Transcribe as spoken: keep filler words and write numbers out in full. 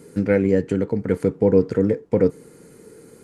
En realidad yo lo compré fue por otro, le- por otro